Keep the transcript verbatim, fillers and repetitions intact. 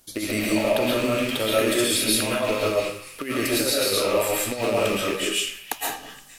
The Ottoman Turkish is not the predecessor of modern Turkish.